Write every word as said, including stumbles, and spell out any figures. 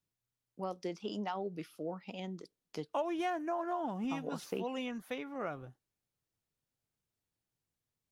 Well, did he know beforehand? That, that, oh, yeah. No, no. He oh, was he? fully in favor of it.